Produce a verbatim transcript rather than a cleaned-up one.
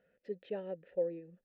It's a job for you.